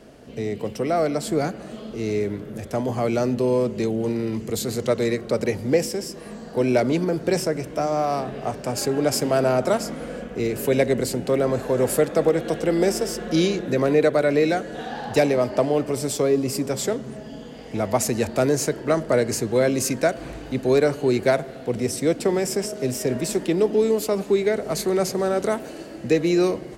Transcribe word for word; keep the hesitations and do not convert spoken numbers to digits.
Eh, controlado en la ciudad. Eh, estamos hablando de un proceso de trato directo a tres meses con la misma empresa que estaba hasta hace una semana atrás. Eh, fue la que presentó la mejor oferta por estos tres meses y de manera paralela ya levantamos el proceso de licitación. Las bases ya están en SECPLAN para que se pueda licitar y poder adjudicar por dieciocho meses el servicio que no pudimos adjudicar hace una semana atrás debido